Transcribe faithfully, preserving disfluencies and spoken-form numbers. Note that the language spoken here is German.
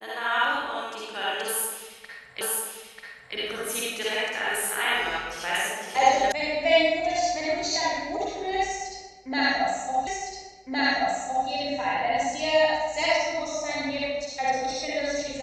haben und die können das, das im Prinzip direkt alles einbauen. Ich weiß nicht. Also wenn, wenn, du dich, wenn du dich dann gut fühlst, mach es. Mach es, auf jeden Fall. Wenn es dir Selbstbewusstsein gibt, also ich finde, das